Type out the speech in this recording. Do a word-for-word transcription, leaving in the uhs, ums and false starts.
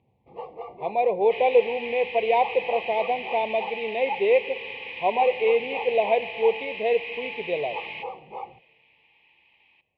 हमर hotel room में पर्याप्त प्रसाधन सामग्री नहीं देख हमर एड़ीक लहर चोटी धरि फूकि देलक।